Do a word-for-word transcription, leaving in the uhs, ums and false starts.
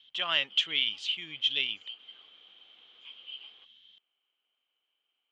Giant trees, huge leaves.